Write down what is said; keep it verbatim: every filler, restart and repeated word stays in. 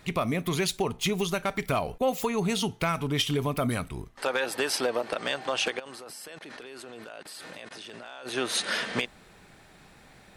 equipamentos esportivos da capital. Qual foi o resultado deste levantamento? Através desse levantamento, nós chegamos a cento e treze unidades, entre ginásios,